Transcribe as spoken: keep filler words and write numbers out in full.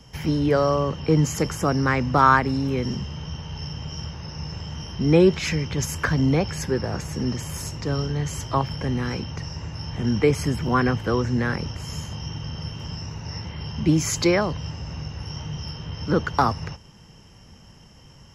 feel insects on my body, and nature just connects with us in the stillness of the night. And this is one of those nights. Be still. Look up.